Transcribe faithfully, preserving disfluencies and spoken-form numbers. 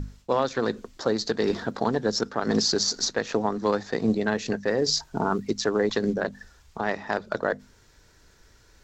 Well, I was really pleased to be appointed as the Prime Minister's Special Envoy for Indian Ocean Affairs. Um, it's a region that I have a great